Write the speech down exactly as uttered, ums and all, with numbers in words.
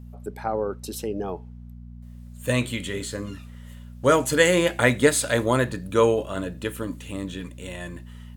the power to say no. Thank you, Jason. Well, today I guess I wanted to go on a different tangent and